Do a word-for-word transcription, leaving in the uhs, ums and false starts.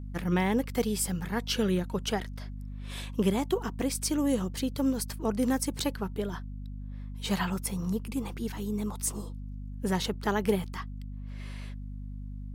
Hermén, který se mračil jako čert. Grétu a Priscilu jeho přítomnost v ordinaci překvapila. Žraloci nikdy nebývají nemocní, zašeptala Gréta.